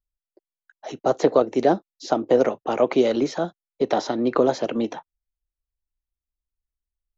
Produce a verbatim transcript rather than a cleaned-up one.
Aipatzekoak dira San Pedro parrokia-eliza eta San Nikolas ermita.